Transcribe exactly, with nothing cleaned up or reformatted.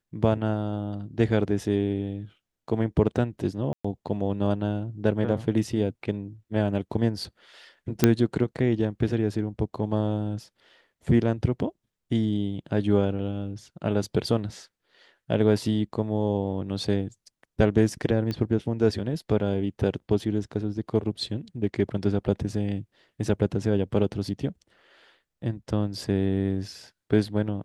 van a dejar de ser como importantes, ¿no? O como no van a darme la Claro. felicidad que n- me dan al comienzo. Entonces yo creo que ella empezaría a ser un poco más filántropo y ayudar a las, a las personas. Algo así como, no sé, tal vez crear mis propias fundaciones para evitar posibles casos de corrupción, de que de pronto esa plata se, esa plata se vaya para otro sitio. Entonces, pues bueno.